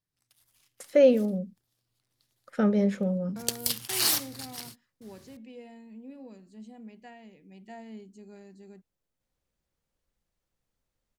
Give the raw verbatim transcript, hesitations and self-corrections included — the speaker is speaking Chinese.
费用方便说吗？呃，费用的话，我这边因为我这现在没带没带这个这个